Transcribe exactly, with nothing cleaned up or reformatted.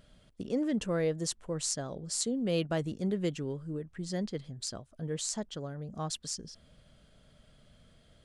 The inventory of this poor cell was soon made by the individual who had presented himself under such alarming auspices.